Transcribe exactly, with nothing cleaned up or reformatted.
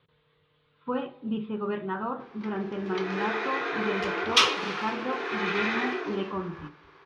Fue vicegobernador durante el mandato del Doctor Ricardo Guillermo Leconte.